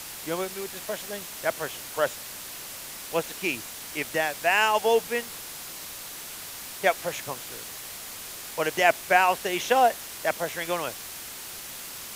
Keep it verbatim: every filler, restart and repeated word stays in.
You know what I mean with this pressure thing? That pressure's compressing. What's the key? If that valve opens, that pressure comes through. But if that valve stays shut, that pressure ain't going away.